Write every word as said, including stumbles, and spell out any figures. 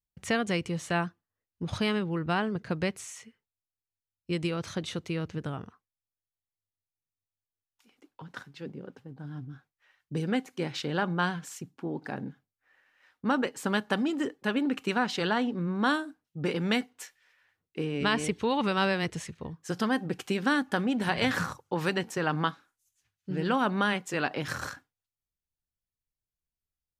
עצרת זה הייתי עושה, מוחי המבולבל מקבץ ידיעות חדשותיות ודרמה. ידיעות חדשותיות ודרמה. באמת, כי השאלה מה הסיפור כאן. מה, זאת אומרת, תמיד, תמיד בכתיבה, השאלה היא מה באמת... מה הסיפור ומה באמת הסיפור. זאת אומרת, בכתיבה תמיד האיך עובד אצל המה, ולא המה אצל האיך.